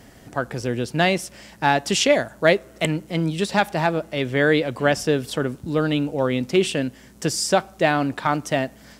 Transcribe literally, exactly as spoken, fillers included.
part because they're just nice, uh, to share, right? And, and you just have to have a, a very aggressive sort of learning orientation to suck down content